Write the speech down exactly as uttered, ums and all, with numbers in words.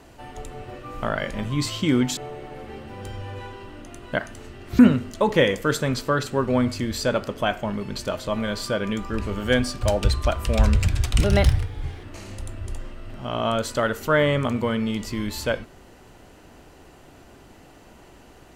Alright, and he's huge. There. Okay, first things first, we're going to set up the platform movement stuff. So I'm going to set a new group of events, call this platform movement. Uh, start a frame. I'm going to need to set